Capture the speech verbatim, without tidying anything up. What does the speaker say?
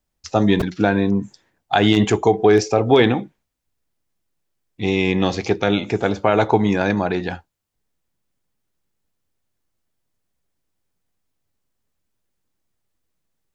también el plan en, ahí en Chocó puede estar bueno. Eh, no sé qué tal, qué tal es para la comida de mar ella.